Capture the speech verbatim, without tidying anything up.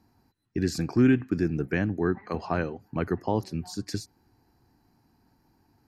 It is included within the Van Wert, Ohio Micropolitan Statistical Area.